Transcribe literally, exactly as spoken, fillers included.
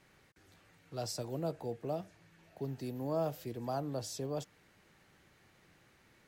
La segona cobla continua afirmant les seves